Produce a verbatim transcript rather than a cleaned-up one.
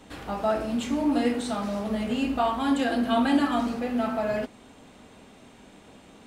Ակա ինչու մեր ուսանողների պահանջը ընդհանրապես հանդիպել նախարարի